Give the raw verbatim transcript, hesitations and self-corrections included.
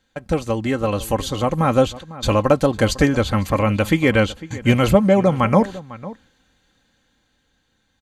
Actes del Dia de les Forces Armades, celebrat al Castell de Sant Ferran de Figueres, i on es van veure menors